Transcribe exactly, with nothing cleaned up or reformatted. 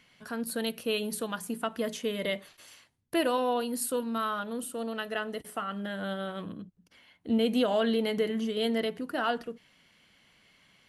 canzone che insomma si fa piacere, però insomma non sono una grande fan ehm, né di Holly né del genere, più che altro